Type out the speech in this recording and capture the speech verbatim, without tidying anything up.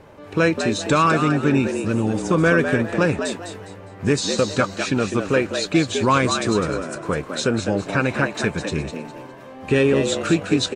Plate is diving beneath the North American plate. This subduction of the plates gives rise to earthquakes and volcanic activity. Gales Creek is